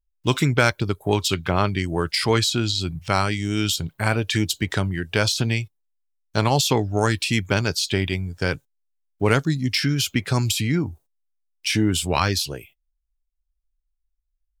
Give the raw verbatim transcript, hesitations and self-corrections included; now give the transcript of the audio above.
Looking back to the quotes of Gandhi where choices and values and attitudes become your destiny, and also Roy T. Bennett stating that whatever you choose becomes you. Choose wisely.